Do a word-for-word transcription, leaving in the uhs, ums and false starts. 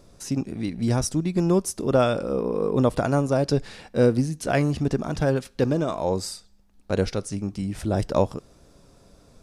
Wie, wie hast du die genutzt? Oder und auf der anderen Seite, äh, wie sieht es eigentlich mit dem Anteil der Männer aus bei der Stadt Siegen, die vielleicht auch